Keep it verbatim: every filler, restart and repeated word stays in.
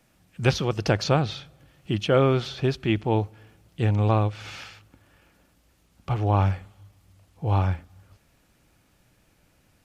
This is what the text says. He chose his people in love. But why? Why?